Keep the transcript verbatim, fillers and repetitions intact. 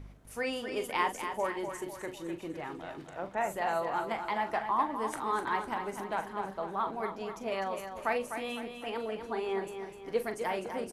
free is ad-supported subscription you can download. Okay. So, um, that, and I've got all of this on i pad wisdom dot com with a lot more details, pricing, family plans, the difference. I include